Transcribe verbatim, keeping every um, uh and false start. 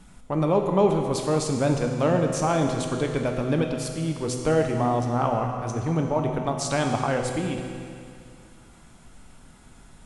When the locomotive was first invented, learned scientists predicted that the limit of speed was thirty miles an hour, as the human body could not stand the higher speed.